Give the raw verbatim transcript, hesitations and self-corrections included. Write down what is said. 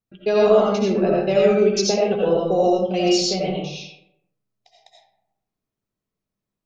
go on to a very respectable fourth place finish.